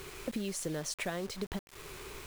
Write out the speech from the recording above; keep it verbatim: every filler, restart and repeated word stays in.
of usefulness trying to depend